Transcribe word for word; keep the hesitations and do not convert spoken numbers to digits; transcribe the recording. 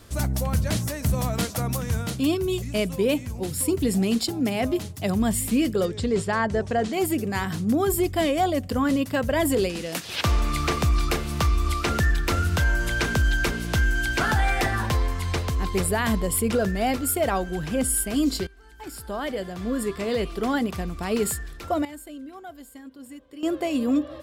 Sacode às seis horas da manhã. M E B, ou simplesmente M E B, é uma sigla utilizada para designar música eletrônica brasileira. Apesar da sigla M E B ser algo recente, a história da música eletrônica no país começa em mil novecentos e trinta e um,